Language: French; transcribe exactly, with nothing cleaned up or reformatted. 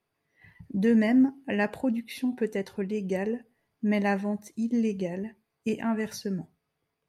De même, la production peut être légale, mais la vente illégale, et inversement.